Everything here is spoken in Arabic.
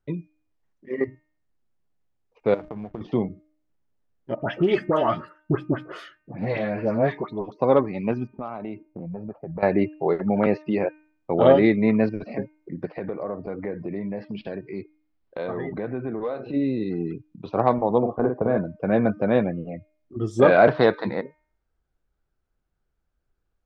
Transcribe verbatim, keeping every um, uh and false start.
ايه. في في ام كلثوم. اكيد طبعا. هي زمان كنت بستغرب هي الناس بتسمعها ليه؟ هي الناس بتحبها ليه؟ هو ايه المميز فيها؟ هو اه. ليه ليه الناس بتحب بتحب القرف ده بجد؟ ليه الناس مش عارف ايه؟ آه صحيح. وبجد دلوقتي بصراحة الموضوع مختلف تماما تماما تماما يعني. آه بالظبط. عارف هي بتنقل